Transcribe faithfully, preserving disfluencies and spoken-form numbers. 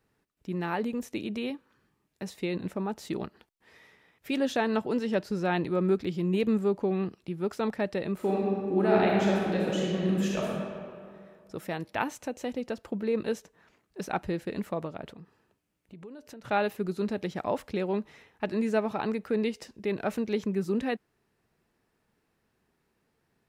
Die naheliegendste Idee? Es fehlen Informationen. Viele scheinen noch unsicher zu sein über mögliche Nebenwirkungen, die Wirksamkeit der Impfung oder Eigenschaften der verschiedenen Impfstoffe. Sofern das tatsächlich das Problem ist, ist Abhilfe in Vorbereitung. Die Bundeszentrale für gesundheitliche Aufklärung hat in dieser Woche angekündigt, den öffentlichen Gesundheits-